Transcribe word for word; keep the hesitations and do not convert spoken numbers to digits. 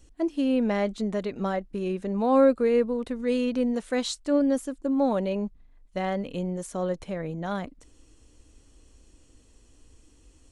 and he imagined that it might be even more agreeable to read in the fresh stillness of the morning than in the solitary night.